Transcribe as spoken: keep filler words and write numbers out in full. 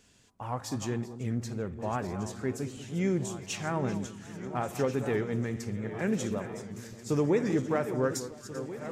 oxygen into their body, and this creates a huge challenge uh, throughout the day in maintaining your energy levels. So the way that your breath works